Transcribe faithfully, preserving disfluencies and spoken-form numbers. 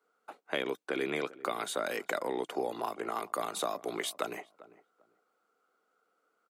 Heilutteli nilkkaansa eikä ollut huomaavinaankaan saapumistani.